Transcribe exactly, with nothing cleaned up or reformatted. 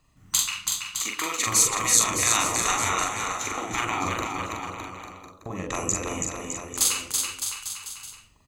Kituo cha usimamizi wa mila kipo upande wa Tanzania.